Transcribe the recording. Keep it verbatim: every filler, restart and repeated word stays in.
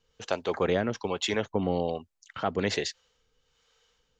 tanto coreanos como chinos como japoneses.